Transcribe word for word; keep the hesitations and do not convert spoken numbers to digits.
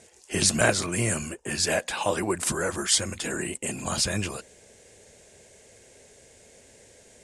His mausoleum is at Hollywood Forever Cemetery in Los Angeles.